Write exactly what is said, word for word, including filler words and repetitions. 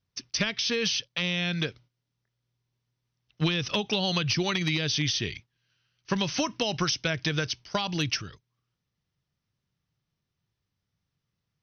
Texas and with Oklahoma joining the S E C. From a football perspective, that's probably true.